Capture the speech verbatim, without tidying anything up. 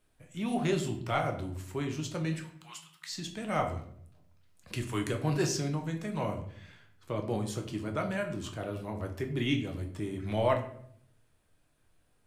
E o resultado foi justamente o oposto do que se esperava, que foi o que aconteceu em noventa e nove. Você fala, bom, isso aqui vai dar merda, os caras vão, vai ter briga, vai ter morte.